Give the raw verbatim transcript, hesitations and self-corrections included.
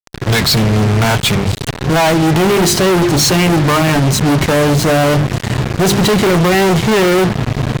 mixing and matching. Right, you do need to stay with the same brands because uh, this particular brand here